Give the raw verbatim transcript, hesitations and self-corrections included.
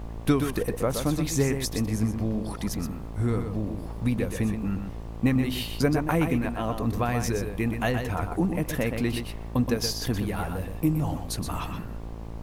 dürfte etwas von sich selbst in diesem Buch, diesem Hörbuch wiederfinden, nämlich seine eigene Art und Weise, den Alltag unerträglich und das Triviale enorm zu machen.